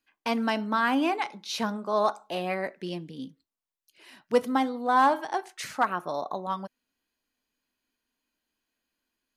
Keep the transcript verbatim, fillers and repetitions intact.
and my Mayan Jungle Airbnb. With my love of travel, along with